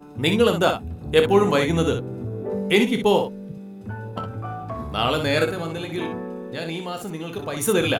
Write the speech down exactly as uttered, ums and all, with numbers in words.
നിങ്ങൾ എന്താ എപ്പോഴും വൈകുന്നത്? എനിക്കിപ്പോ നാളെ നേരത്തെ വന്നില്ലെങ്കിൽ ഞാൻ ഈ മാസം നിങ്ങൾക്ക് പൈസ തരില്ല.